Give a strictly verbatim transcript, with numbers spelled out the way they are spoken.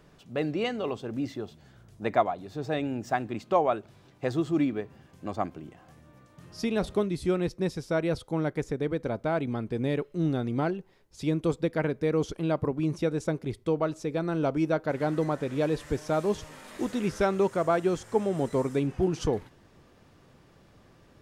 vendiendo los servicios de caballos. Eso es en San Cristóbal. Jesús Uribe nos amplía. Sin las condiciones necesarias con las que se debe tratar y mantener un animal, cientos de carreteros en la provincia de San Cristóbal se ganan la vida cargando materiales pesados, utilizando caballos como motor de impulso.